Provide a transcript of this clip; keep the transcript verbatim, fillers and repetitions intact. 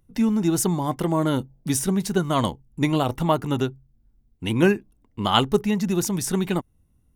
ഇരുപത്തിയൊന്ന് ദിവസം മാത്രമാണ് വിശ്രമിച്ചതെന്നാണോ നിങ്ങൾ അർത്ഥമാക്കുന്നത്? നിങ്ങൾ നാൽപ്പത്തിയഞ്ച് ദിവസം വിശ്രമിക്കണം!